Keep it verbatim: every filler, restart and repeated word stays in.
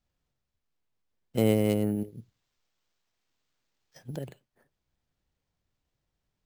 En- Dale.